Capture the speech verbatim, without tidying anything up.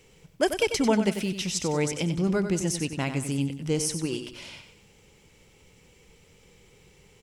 Let's get to one of the feature stories in Bloomberg Businessweek magazine this week.